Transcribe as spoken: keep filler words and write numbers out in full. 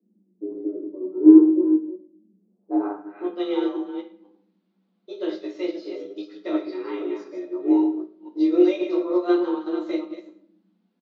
面白いところかな。だから本当にあの意図して聖地に行くってわけじゃないんですけれども、自分のいいところがたまたま聖地です。